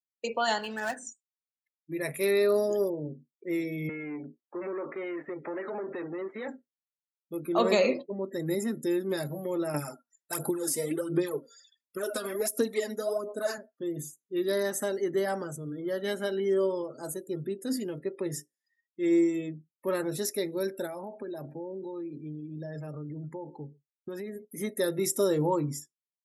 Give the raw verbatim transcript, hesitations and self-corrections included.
tipo de anime ves? Mira que veo eh, como lo que se pone como en tendencia, lo que no okay. es como tendencia, entonces me da como la, la curiosidad y los veo. Pero también me estoy viendo otra, pues ella ya sale, es de Amazon, ella ya ha salido hace tiempito, sino que pues eh, por las noches que vengo del trabajo pues la pongo y, y la desarrollo un poco. No sé si, si te has visto The Voice.